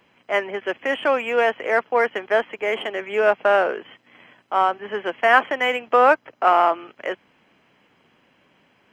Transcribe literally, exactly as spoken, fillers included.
and his official U S Air Force investigation of U F Os. Um, this is a fascinating book. Um, it's